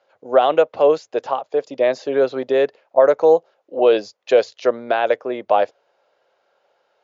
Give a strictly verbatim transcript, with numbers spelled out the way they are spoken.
Roundup post, the top fifty dance studios we did article was just dramatically by